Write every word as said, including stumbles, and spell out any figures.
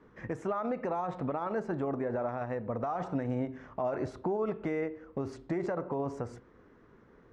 Islamic राष्ट्र बनाने से जोड़ दिया जा रहा है, बर्दाश्त नहीं। और स्कूल के उस टीचर को